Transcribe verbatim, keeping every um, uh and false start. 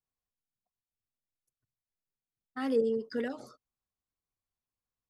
Ah les colors?